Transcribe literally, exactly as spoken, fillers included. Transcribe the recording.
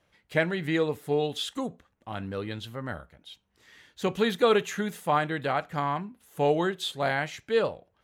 can reveal the full scoop on millions of Americans. So please go to truthfinder.com forward slash Bill